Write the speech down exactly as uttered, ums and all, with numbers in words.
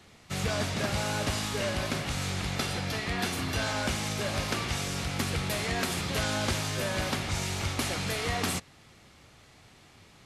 To me it's nothing. To me it's